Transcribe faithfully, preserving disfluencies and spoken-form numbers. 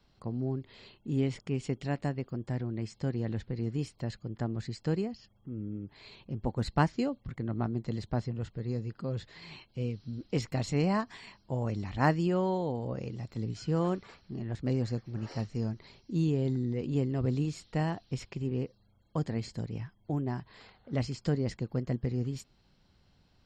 común, y es que se trata de contar una historia. Los periodistas contamos historias mmm, en poco espacio, porque normalmente el espacio en los periódicos eh, escasea, o en la radio, o en la televisión, en los medios de comunicación, y el, y el novelista escribe otra historia, una las historias que cuenta el periodista